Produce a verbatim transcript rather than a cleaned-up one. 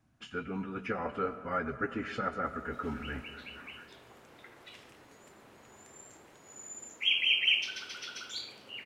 Stood under the charter by the British South Africa Company.